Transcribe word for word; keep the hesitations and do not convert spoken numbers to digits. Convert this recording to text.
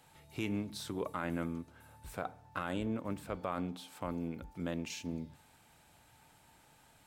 hin zu einem Verein und Verband von Menschen.